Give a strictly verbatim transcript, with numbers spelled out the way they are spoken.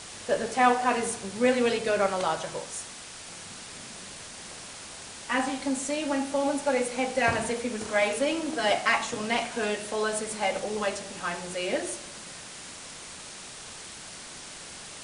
that the tail cut is really, really good on a larger horse. As you can see, when Foreman's got his head down as if he was grazing, the actual neck hood follows his head all the way to behind his ears.